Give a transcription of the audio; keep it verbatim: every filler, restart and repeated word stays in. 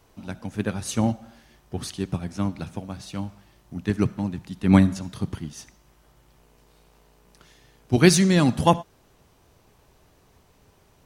de la Confédération pour ce qui est, par exemple, de la formation ou le développement des petites et moyennes entreprises. Pour résumer en trois